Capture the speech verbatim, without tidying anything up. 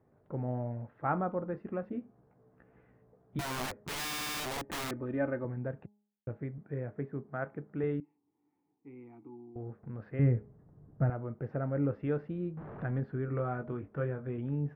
como fama, por decirlo así. Y después te podría recomendar que a Facebook Marketplace, eh, a tu, no sé, para empezar a moverlo sí o sí, también subirlo a tus historias de Instagram